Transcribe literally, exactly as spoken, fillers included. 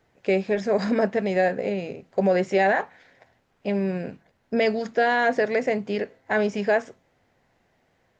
que ejerzo maternidad eh, como deseada, em, me gusta hacerle sentir a mis hijas